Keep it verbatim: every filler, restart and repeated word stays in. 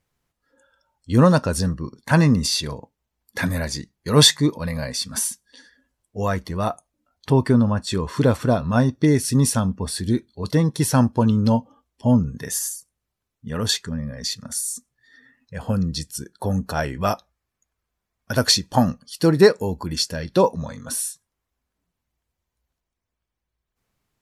世の中全部種にしよう。種ラジ、よろしくお願いします。お相手は、東京の街をふらふらマイペースに散歩するお天気散歩人のポンです。よろしくお願いします。本日、今回は、私、ポン一人でお送りしたいと思います。